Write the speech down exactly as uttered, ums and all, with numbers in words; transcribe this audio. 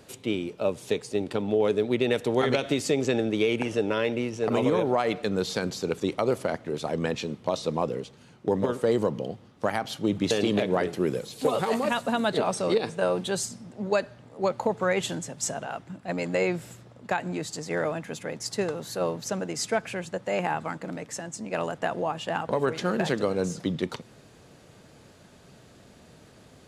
of fixed income more than we didn't have to worry I mean, about these things and in the eighties and nineties. And I mean, you're right in the sense that if the other factors I mentioned, plus some others, were more favorable, perhaps we'd be steaming right through this. So well, how much, how, how much yeah, also yeah. is, though, just what what corporations have set up? I mean, they've gotten used to zero interest rates, too. So some of these structures that they have aren't going to make sense, and you got to let that wash out. Well, returns are going to be declining.